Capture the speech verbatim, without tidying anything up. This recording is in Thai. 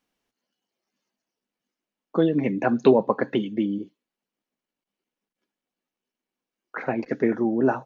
ก็ยังเห็นทำตัวปกติดีใครจะไปรู้เล่า